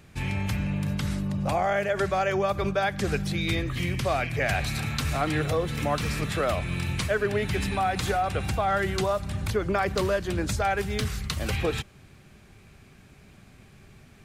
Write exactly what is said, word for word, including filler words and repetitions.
All right, everybody, welcome back to the T N Q podcast. I'm your host, Marcus Luttrell. Every week, it's my job to fire you up, to ignite the legend inside of you, and to push